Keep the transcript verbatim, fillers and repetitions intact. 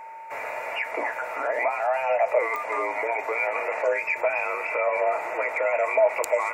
About around a little bit for each band, so uh, we try to multiply.